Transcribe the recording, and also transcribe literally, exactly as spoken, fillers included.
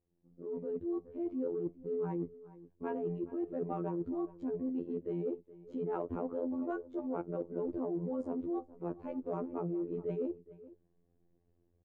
Đối với thuốc hết hiệu lực lưu hành, ban hành nghị quyết về bảo đảm thuốc, trang thiết bị y tế, chỉ đạo tháo gỡ vướng mắc trong hoạt động đấu thầu mua sắm thuốc và thanh toán bảo hiểm y tế.